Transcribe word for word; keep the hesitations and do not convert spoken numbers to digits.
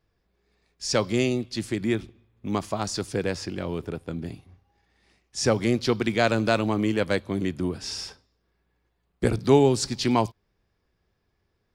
Se alguém te ferir numa face, oferece-lhe a outra também. Se alguém te obrigar a andar uma milha, vai com ele duas. Perdoa os que te maltratam.